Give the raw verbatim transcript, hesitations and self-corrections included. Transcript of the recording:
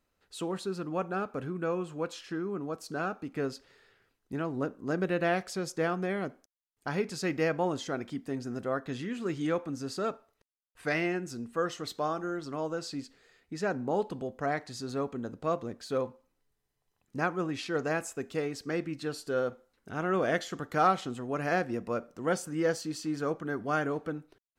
sources and whatnot, but who knows what's true and what's not because, you know, li- limited access down there. I hate to say Dan Mullen's trying to keep things in the dark because usually he opens this up. Fans and first responders and all this, he's he's had multiple practices open to the public, so not really sure that's the case. Maybe just, uh, I don't know, extra precautions or what have you, but the rest of the S E C's open it wide open.